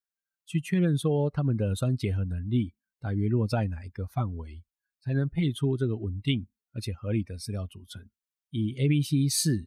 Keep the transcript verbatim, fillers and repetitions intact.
去确认说它们的酸结合能力大约落在哪一个范围，才能配出这个稳定而且合理的饲料组成。以 A B C 四